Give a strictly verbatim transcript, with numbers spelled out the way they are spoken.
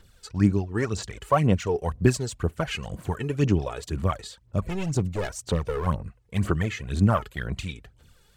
legal, real estate, financial, or business professional for individualized advice. Opinions of guests are their own. Information is not guaranteed.